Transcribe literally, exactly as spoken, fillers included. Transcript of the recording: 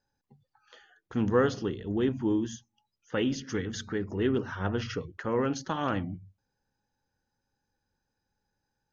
Conversely, a wave whose phase drifts quickly will have a short current time.